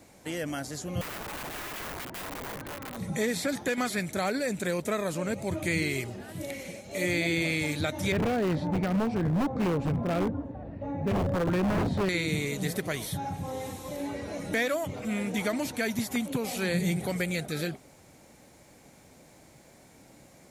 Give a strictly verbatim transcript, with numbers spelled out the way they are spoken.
Y además es uno... Es el tema central, entre otras razones, porque eh, la tierra es, digamos, el núcleo central de los problemas eh, de este país. Pero digamos que hay distintos eh, inconvenientes. El